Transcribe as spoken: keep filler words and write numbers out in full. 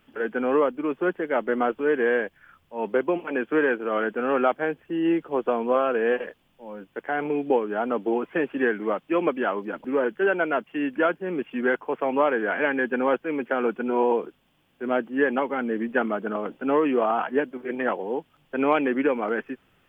ကျွန်တော်တို့ကသူတို့ဆွဲချက်ကဘယ်မှာဆွဲတယ်ဟိုဘယ်ပုံမှန်နေဆွဲတယ်ဆိုတော့လေကျွန်တော်တို့လာဖန်စီခေါ်ဆောင်သွားတယ်ဟိုစကိုင်းမှုပေါ့ဗျာနော်ဘိုးအဆင့်ရှိတဲ့လူကပြောမပြဘူးဗျသူကကြက်ကြက်နက်နက်ဖြေကြားချင်းမရှိပဲခေါ်ဆောင်သွားတယ်ဗျအဲ့ဒါနဲ့ကျွန်တော်ကစိတ်မချလို့ကျွန်တော်ဒီမှာကြီးရဲ့နောက်ကနေပြီးကြမှာကျွန်တော်ကျွန်တော်တို့ရွာရက်သူလေးနှစ်ယောက်ကိုကျွန်တော်ကနေပြီးတော့မှာပဲ